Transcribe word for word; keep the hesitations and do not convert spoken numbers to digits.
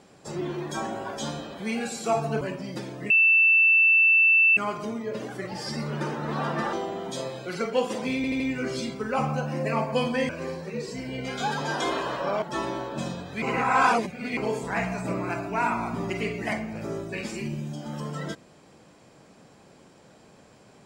Une sorte de prédit, une andouille félicite. Je m'offris le giblotte et l'embaumé félicite. Puis ah, puis vos frettes selon la poire et des blettes félicite.